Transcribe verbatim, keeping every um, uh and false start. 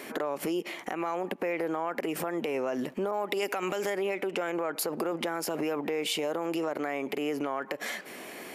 Trophy, amount paid not refundable. Note, ये compulsory है to join WhatsApp group जहां सभी अपडेट शेयर होंगी, वरना एंट्री इज नॉट